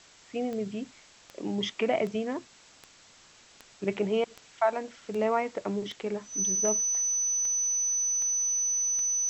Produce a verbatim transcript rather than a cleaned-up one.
ان دي مشكلة قديمة، لكن هي فعلا في اللاوعي بتبقى مشكلة بالظبط.